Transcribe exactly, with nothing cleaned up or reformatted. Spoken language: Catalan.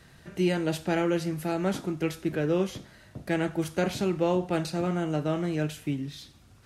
Dien les paraules infames contra els picadors que en acostar-se el bou pensaven en la dona i els fills.